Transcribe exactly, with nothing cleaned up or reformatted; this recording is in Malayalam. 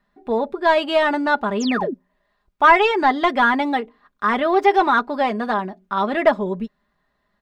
പോപ്പ് ഗായികയാണെന്നാ പറയുന്നത്. പഴയ നല്ല ഗാനങ്ങൾ അരോചകമാക്കുക എന്നതാണ് അവരുടെ ഹോബി.